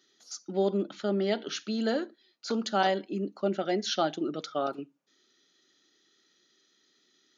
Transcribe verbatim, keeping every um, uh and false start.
Es wurden vermehrt Spiele, zum Teil in Konferenzschaltung übertragen.